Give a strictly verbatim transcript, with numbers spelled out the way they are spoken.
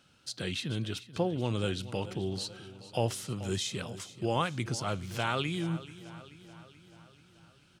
station and just pull one of those bottles off of the shelf. Why? Because I value